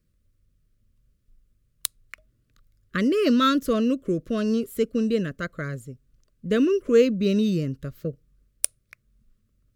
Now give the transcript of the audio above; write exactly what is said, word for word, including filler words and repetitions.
Ane Mountain no kuropɔn nye Sekunde na Takraze. Dɛm nkurow ebien yi yɛ ntafo.